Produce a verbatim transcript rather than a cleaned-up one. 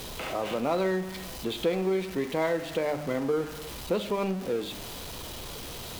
of another distinguished retired staff member. This one is